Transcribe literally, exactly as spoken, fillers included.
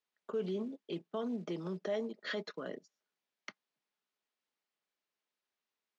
collines et pentes des montagnes crétoises.